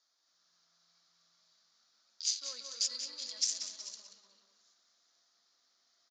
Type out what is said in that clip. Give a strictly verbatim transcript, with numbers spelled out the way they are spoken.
Цой, позови меня с собой.